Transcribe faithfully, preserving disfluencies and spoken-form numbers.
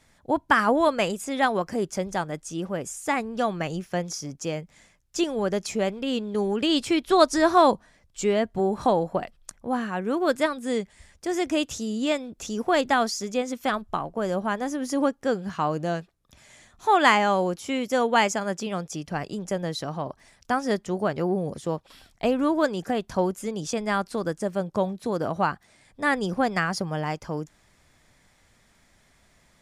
我把握每一次让我可以成长的机会，善用每一分时间，尽我的全力努力去做之后，绝不后悔。哇，如果这样子就是可以体验体会到时间是非常宝贵的话，那是不是会更好呢？后来哦，我去这个外商的金融集团应征的时候，当时的主管就问我说，诶，如果你可以投资你现在要做的这份工作的话，那你会拿什么来投资？